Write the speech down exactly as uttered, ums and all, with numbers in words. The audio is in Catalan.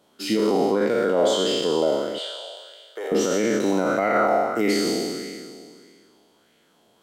Si ho completen els seus problemes, però sabent que una part és dur.